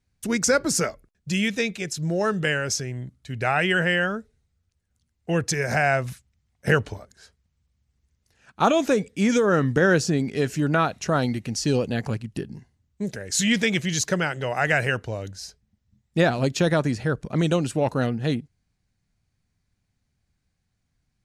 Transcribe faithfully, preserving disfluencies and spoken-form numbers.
this week's episode. Do you think it's more embarrassing to dye your hair or to have hair plugs? I don't think either are embarrassing if you're not trying to conceal it and act like you didn't. Okay, so you think if you just come out and go, I got hair plugs. Yeah, like check out these hair plugs. I mean, don't just walk around, hey.